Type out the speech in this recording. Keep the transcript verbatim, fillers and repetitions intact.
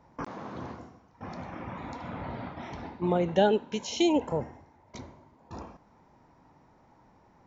майдан печеньку